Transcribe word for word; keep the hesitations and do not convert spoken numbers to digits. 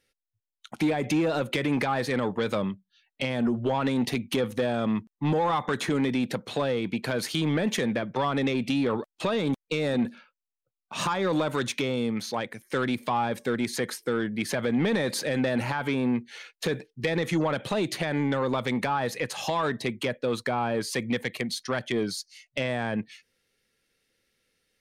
the idea of getting guys in a rhythm and wanting to give them more opportunity to play, because he mentioned that Bron and A D are playing in higher leverage games like thirty-five, thirty-six, thirty-seven minutes, and then having to, then if you want to play ten or eleven guys, it's hard to get those guys significant stretches and